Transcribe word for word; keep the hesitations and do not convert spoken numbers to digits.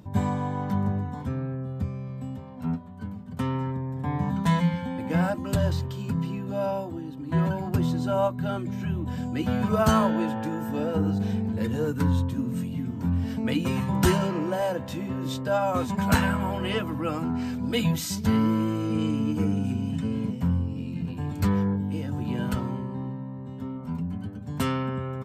May God bless, keep you always. May your wishes all come true. May you always do for others and let others do for you. May you build a ladder to the stars, climb on every rung. May you stay